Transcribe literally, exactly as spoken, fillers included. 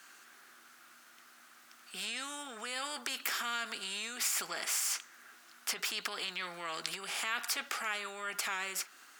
You will become useless to people in your world. You have to prioritize